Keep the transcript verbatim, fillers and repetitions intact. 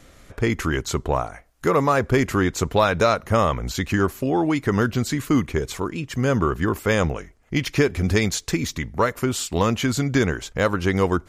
Patriot Supply. Go to my patriot supply dot com and secure four-week emergency food kits for each member of your family. Each kit contains tasty breakfasts, lunches, and dinners, averaging over